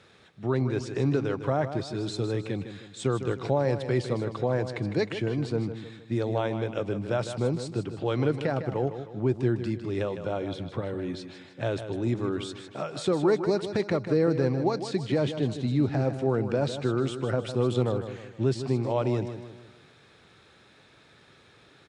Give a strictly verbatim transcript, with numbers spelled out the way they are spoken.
bring this into their practices so they can serve their clients based on their clients' convictions and the alignment of investments, the deployment of capital with their deeply held values and priorities as believers. Uh, so Rick, let's pick up there then. What suggestions do you have for investors, perhaps those in our listening audience?